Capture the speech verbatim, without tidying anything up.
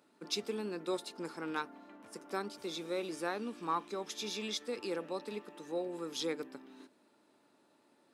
Значителен недостиг на храна. Сектантите живеели заедно в малки общи жилища и работели като волове в жегата.